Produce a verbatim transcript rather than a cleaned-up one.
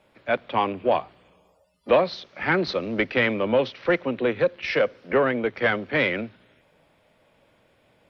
at Thanh Hoa. Thus, Hansen became the most frequently hit ship during the campaign